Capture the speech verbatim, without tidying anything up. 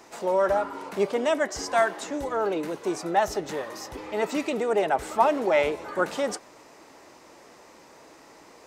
Florida, you can never start too early with these messages. And if you can do it in a fun way where kids